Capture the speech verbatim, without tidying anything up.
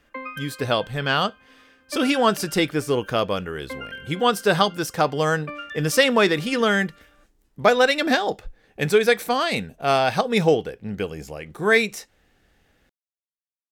used to help him out. So he wants to take this little cub under his wing. He wants to help this cub learn in the same way that he learned by letting him help. And so he's like, fine, uh, help me hold it. And Billy's like, great.